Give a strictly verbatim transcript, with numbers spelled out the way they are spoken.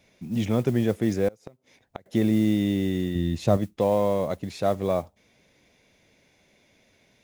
Islã também já fez essa. Aquele chave Tó, aquele chave lá.